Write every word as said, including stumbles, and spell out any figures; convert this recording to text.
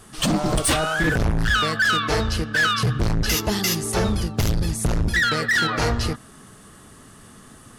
Mete, mete, mete, mete, balançando, balançando, mete, mete.